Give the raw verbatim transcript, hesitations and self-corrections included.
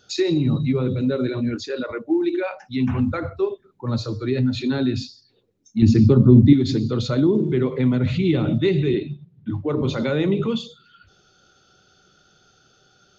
diseño iba a depender de la Universidad de la República y en contacto con las autoridades nacionales y el sector productivo y el sector salud, pero emergía desde los cuerpos académicos